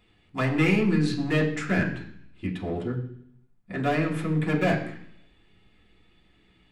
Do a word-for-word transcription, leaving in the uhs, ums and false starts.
"My name is Ned Trent," he told her, "and I am from Quebec."